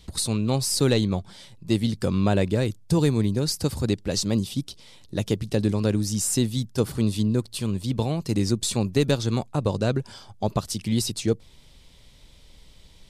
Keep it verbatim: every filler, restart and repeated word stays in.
pour son ensoleillement. Des villes comme Malaga et Torremolinos t'offrent des plages magnifiques. La capitale de l'Andalousie, Séville, t'offre une vie nocturne vibrante et des options d'hébergement abordables, en particulier si tu optes